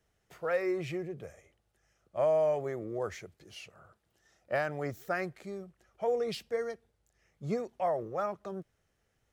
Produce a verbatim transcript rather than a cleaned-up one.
praise you today. Oh, we worship you, sir. And we thank you. Holy Spirit, you are welcome.